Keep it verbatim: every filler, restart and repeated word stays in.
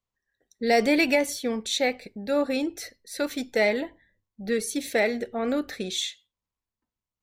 La délégation tchèque Dorint Sofitel de Seefeld en Autriche.